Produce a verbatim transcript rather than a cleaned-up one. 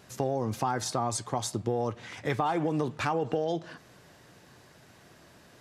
four and five stars across the board. If I won the Powerball,